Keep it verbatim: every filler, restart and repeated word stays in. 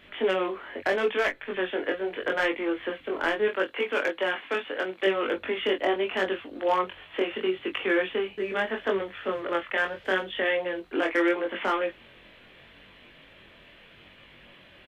You know, I know direct provision isn't an ideal system either, but people are desperate and they will appreciate any kind of warmth, safety, security. You might have someone from Afghanistan sharing in like a room with a family